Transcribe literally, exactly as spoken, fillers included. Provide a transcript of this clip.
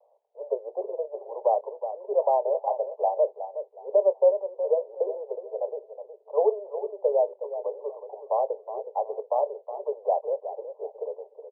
இந்த எதிர்வினையில் உருவாகும் தீவிரமான அகற்றான இலவச இடைவெளிகளை ரோலி ரோலி தயாரிப்பு வழிவகுக்கும் பாதை அதில் பாதை பாதையாக சேர்க்கிறது.